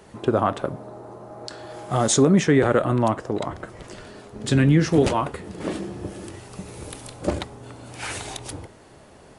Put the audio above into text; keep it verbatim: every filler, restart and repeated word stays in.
to the hot tub. Uh, so let me show you how to unlock the lock. It's an unusual lock.